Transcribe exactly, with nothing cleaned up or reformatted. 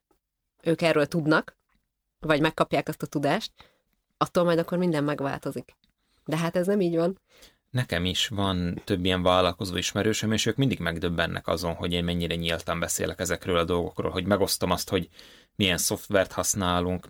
ők erről tudnak, vagy megkapják azt a tudást, attól majd akkor minden megváltozik. De hát ez nem így van. Nekem is van több ilyen vállalkozó ismerősöm, és ők mindig megdöbbennek azon, hogy én mennyire nyíltan beszélek ezekről a dolgokról, hogy megosztom azt, hogy milyen szoftvert használunk,